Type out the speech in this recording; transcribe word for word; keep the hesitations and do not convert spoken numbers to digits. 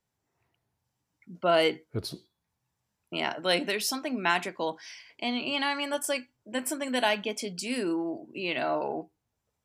But it's yeah, like there's something magical, and you know, I mean, that's like that's something that I get to do, you know,